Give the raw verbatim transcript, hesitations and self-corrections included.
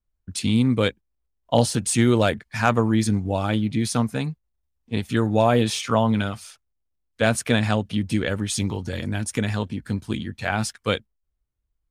routine, but also too, like have a reason why you do something. And if your why is strong enough, that's going to help you do every single day. And that's going to help you complete your task. But